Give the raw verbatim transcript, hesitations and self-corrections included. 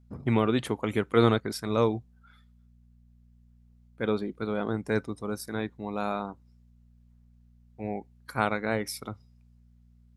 Y mejor dicho, cualquier persona que esté en la U. Pero sí, pues obviamente de tutores tiene ahí como la como carga extra.